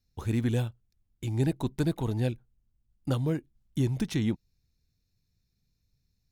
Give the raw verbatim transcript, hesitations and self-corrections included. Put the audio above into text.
ഓഹരിവില ഇങ്ങനെ കുത്തനെ കുറഞ്ഞാൽ നമ്മൾ എന്തു ചെയ്യും?